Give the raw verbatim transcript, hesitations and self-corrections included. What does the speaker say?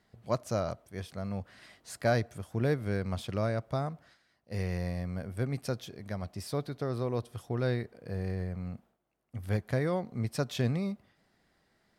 וואטסאפ, יש לנו סקייפ וכולי, ומה שלא היה פעם, ומצד גם הטיסות יותר זולות וכולי, וכיום מצד שני,